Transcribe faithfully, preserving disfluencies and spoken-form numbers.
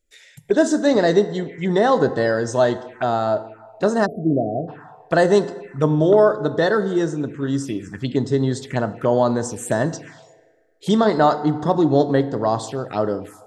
But that's the thing, and I think you you nailed it there, is like, uh, doesn't have to be now, but I think the more, the better he is in the preseason, if he continues to kind of go on this ascent, he might not, he probably won't make the roster out of